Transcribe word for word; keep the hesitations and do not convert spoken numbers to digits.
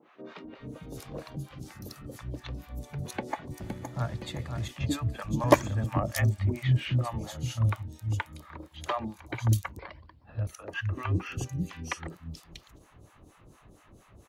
I check the tubes and most of them are empty, some have, some have uh, screws.